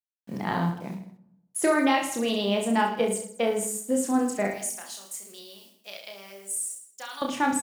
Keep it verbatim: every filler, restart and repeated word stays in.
No. Okay. So our next weenie is enough is is this one's very special to me. It is Donald Trump's